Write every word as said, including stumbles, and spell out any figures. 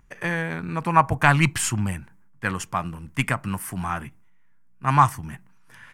ε, να τον αποκαλύψουμε τέλος πάντων τι καπνοφουμάρει, να μάθουμε.